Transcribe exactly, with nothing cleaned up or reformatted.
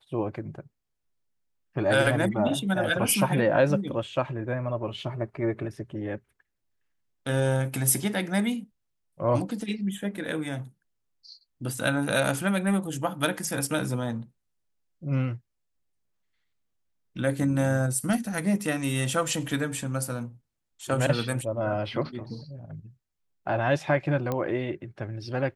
ذوقك انت في آه، الاجنبي أجنبي بقى، ماشي، ما يعني أنا أنا بسمع ترشح حاجات لي، عايزك كتير. ترشح لي زي ما انا برشح لك كده كلاسيكيات. آه، كلاسيكيات أجنبي. اه. ممكن تلاقيني مش فاكر قوي يعني. بس أنا آه، أفلام أجنبي كنتش بحب بركز في الأسماء زمان. امم. لكن آه، سمعت حاجات يعني شاوشنك ريديمشن مثلا. شاوشن ماشي، ده ريديمشن. انا شفته يعني. انا عايز حاجه كده اللي هو ايه، انت بالنسبه لك